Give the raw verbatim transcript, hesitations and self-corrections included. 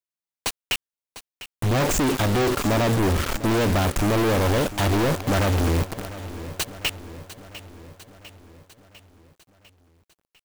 Boxi adek marabur nie bath maluorore ariyo marabur.